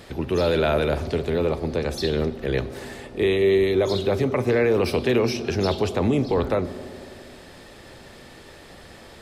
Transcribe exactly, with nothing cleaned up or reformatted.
Cultura de la, de la territorial de la Junta de Castilla y León. Y León. Eh, la concentración parcelaria de los oteros es una apuesta muy importante